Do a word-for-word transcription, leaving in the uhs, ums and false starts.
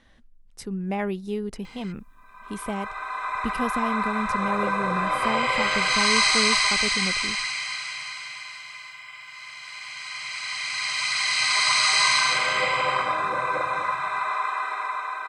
to marry you to him, he said, because I am going to marry you myself at the very first opportunity.